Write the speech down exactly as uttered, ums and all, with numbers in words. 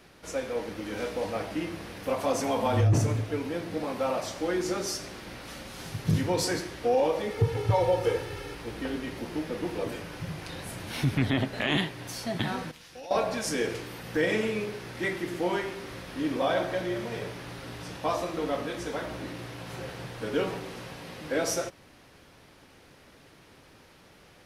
Sair da ouvidoria, retornar aqui para fazer uma avaliação de pelo menos como andar as coisas. E vocês podem cutucar o Roberto, porque ele me cutuca duplamente. Pode dizer, tem o que, que foi e lá eu quero ir amanhã. Você passa no meu gabinete, você vai comigo. Entendeu? Essa